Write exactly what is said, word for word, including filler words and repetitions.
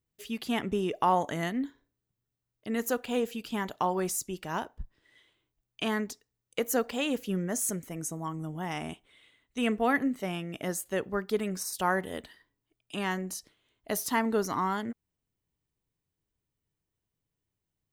if you can't be all in, and it's okay if you can't always speak up, and it's okay if you miss some things along the way. The important thing is that we're getting started, and as time goes on,